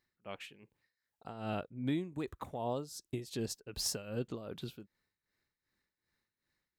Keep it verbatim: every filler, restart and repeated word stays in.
production. Uh, Moonwhip Quaz is just absurd, like just with